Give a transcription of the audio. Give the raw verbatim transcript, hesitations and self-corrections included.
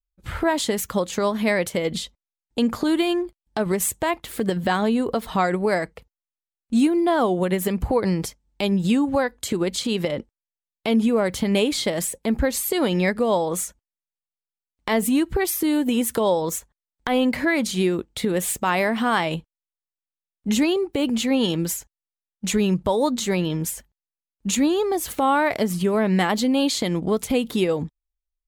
precious cultural heritage, including a respect for the value of hard work. You know what is important, and you work to achieve it, and you are tenacious in pursuing your goals. As you pursue these goals, I encourage you to aspire high. Dream big dreams. Dream bold dreams. Dream as far as your imagination will take you.